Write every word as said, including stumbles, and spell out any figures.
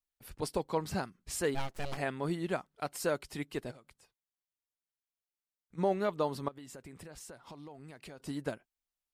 För på Stockholmshem säger han till Hem och Hyra att söktrycket är högt. Många av dem som har visat intresse har långa kötider.